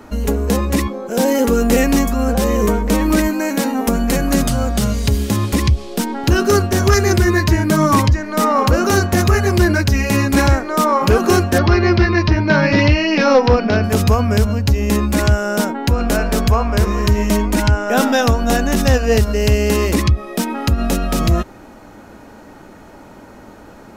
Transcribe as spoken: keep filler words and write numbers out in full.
Ay, bangene kote, kimwena kama bangene kote. Lokonte wene mena cheno, lokonte wene mena chena, lokonte wene mena chena. Iyo bona ne pome mujina, bona ne pome mujina. Kame ongane levele.